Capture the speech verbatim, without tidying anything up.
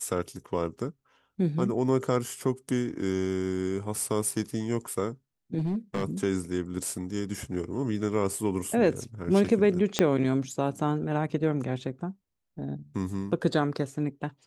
sertlik vardı. Hı hı. Hani ona karşı çok bir e, hassasiyetin yoksa Hı hı. Hı hı. rahatça izleyebilirsin diye düşünüyorum ama yine rahatsız olursun Evet, yani her Monica şekilde. Bellucci oynuyormuş zaten. Merak ediyorum gerçekten. Ee, Hı hı. Bakacağım kesinlikle.